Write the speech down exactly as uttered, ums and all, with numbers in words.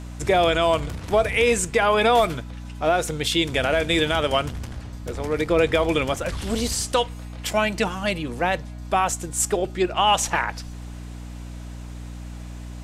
What's going on? What is going on? Oh, that's a machine gun. I don't need another one. It's already got a golden one. Would you stop trying to hide, you rad bastard scorpion arsehat?